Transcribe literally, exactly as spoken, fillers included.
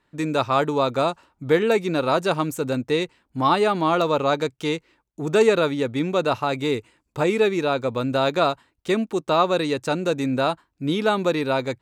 ದಿಂದ ಹಾಡುವಾಗ ಬೆಳ್ಳಗಿನ ರಾಜಹಂಸದಂತೆ ಮಾಯಾಮಾಳವ ರಾಗಕ್ಕೆ ಉದಯರವಿಯ ಬಿಂಬದ ಹಾಗೆ ಭೈರವಿ ರಾಗ ಬಂದಾಗ ಕೆಂಪು ತಾವರೆಯ ಚಂದದಿಂದ ನೀಲಾಂಬರಿ ರಾಗಕ್ಕೆ